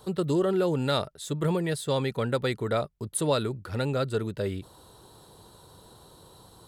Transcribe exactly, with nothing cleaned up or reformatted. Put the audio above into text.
కొంత దూరంలో ఉన్న సుబ్రహ్మణ్యస్వామి కొండపై కూడా ఉత్సవాలు ఘనంగా జరుగుతాయి.